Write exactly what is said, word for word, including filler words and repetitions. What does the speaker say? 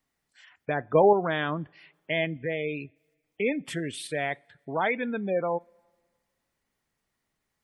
that go around and they intersect right in the middle